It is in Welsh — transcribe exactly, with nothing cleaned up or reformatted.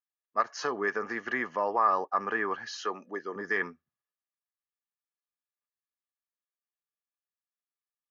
Mae'r tywydd yn ddifrifol wael am ryw rheswm wyddwn i ddim.